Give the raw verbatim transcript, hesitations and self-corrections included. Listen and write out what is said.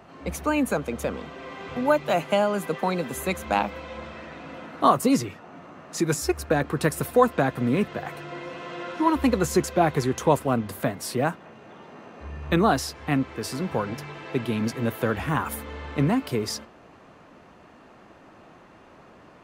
Explain something to me. What the hell is the point of the six-back? Oh, it's easy. See, the six-back protects the fourth back from the eighth back. You want to think of the six-back as your twelfth line of defense, yeah? Unless, and this is important, the game's in the third half. In that case,